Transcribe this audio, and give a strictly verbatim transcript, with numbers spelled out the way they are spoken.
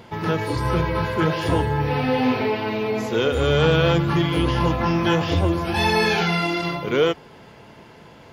نفسك في حضني سقاك الحضن حزن